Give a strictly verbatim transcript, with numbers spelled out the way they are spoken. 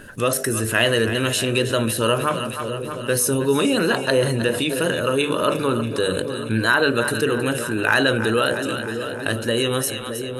فاسكيز في عين ال اتنين وعشرين جدا بصراحة. بس هجوميا لا، يعني ده في فرق رهيب. ارنولد من اعلى الباكات الهجومية في العالم دلوقتي. هتلاقيه مثلا